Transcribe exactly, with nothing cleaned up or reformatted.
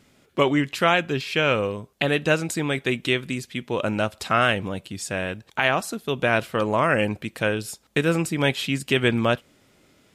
But we've tried the show, and it doesn't seem like they give these people enough time, like you said. I also feel bad for Lauren because it doesn't seem like she's given much